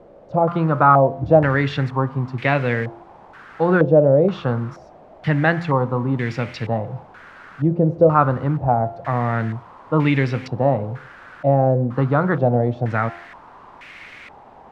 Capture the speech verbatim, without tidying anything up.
talking about generations working together, older generations can mentor the leaders of today. You can still have an impact on the leaders of today, and the younger generations out